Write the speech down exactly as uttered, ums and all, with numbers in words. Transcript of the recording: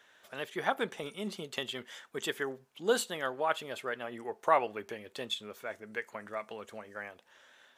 And if you have been paying any attention, which if you're listening or watching us right now, you are probably paying attention to the fact that Bitcoin dropped below twenty grand.